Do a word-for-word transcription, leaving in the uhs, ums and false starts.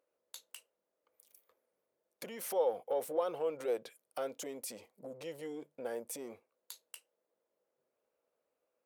three four of one hundred twenty will give you nineteen.